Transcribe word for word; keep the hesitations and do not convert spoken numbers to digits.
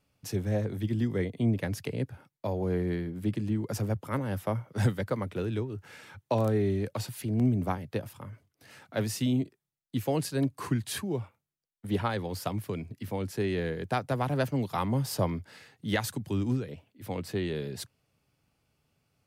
til, hvad, hvilket liv vil jeg egentlig gerne skabe, og øh, hvilket liv, altså hvad brænder jeg for, hvad gør mig glad i låget, og, øh, og så finde min vej derfra. Og jeg vil sige, i forhold til den kultur, vi har i vores samfund, i forhold til, øh, der, der var der i hvert fald nogle rammer, som jeg skulle bryde ud af, i forhold til øh,